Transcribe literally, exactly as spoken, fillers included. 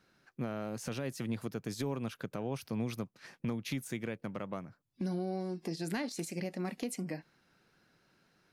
э, сажаете в них вот это зернышко того, что нужно научиться играть на барабанах? Ну, ты же знаешь все секреты маркетинга.